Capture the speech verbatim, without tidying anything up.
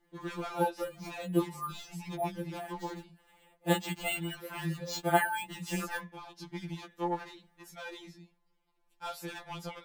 Realize our plan over if you want to minority. Educate your friends, inspiring and tell them all to be the authority. It's not easy. I've said it once, I'm